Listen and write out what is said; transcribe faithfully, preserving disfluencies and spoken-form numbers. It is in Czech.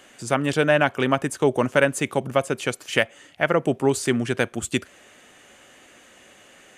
Zaměřené na klimatickou konferenci C O P dvacet šest vše. Evropu Plus si můžete pustit